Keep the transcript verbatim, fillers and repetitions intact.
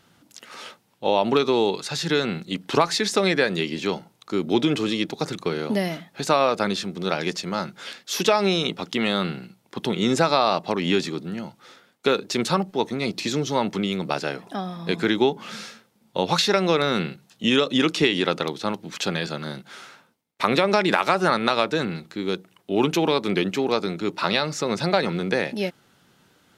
어, 아무래도 사실은 이 불확실성에 대한 얘기죠. 그 모든 조직이 똑같을 거예요. 네. 회사 다니신 분들은 알겠지만 수장이 바뀌면 보통 인사가 바로 이어지거든요. 그러니까 지금 산업부가 굉장히 뒤숭숭한 분위기인 건 맞아요. 어. 네, 그리고 어, 확실한 거는 이러, 이렇게 얘기를 하더라고요. 산업부 부처 내에서는 방장관이 나가든 안 나가든 그 오른쪽으로 가든 왼쪽으로 가든 그 방향성은 상관이 없는데 예.